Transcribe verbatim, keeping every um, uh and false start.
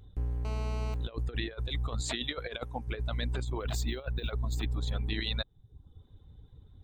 La autoridad del concilio era completamente subversiva de la constitución divina.